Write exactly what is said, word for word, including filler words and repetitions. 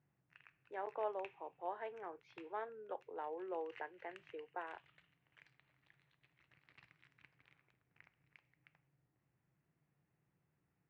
有個老婆婆喺牛池灣綠柳路等緊小巴